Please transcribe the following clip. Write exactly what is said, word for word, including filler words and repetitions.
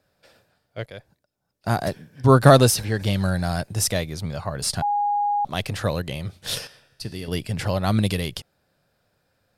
Okay. Uh, regardless if you're a gamer or not, this guy gives me the hardest time. My controller game to the Elite controller, and I'm going to get eight K.